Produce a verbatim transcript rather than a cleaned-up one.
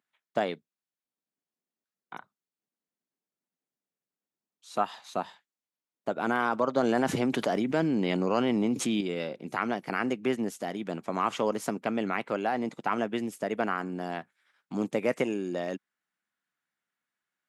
طيب. أ صح، صح. طب انا برضه اللي انا فهمته تقريبا يا نوران ان انت انت عامله كان عندك بيزنس تقريبا، فما اعرفش هو لسه مكمل معاك ولا لا، ان انت كنت عامله بيزنس تقريبا عن منتجات ال...